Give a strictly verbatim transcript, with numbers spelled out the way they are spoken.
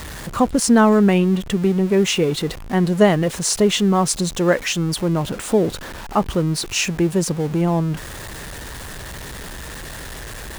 The coppice now remained to be negotiated, and then, if the station-master's directions were not at fault, uplands should be visible beyond.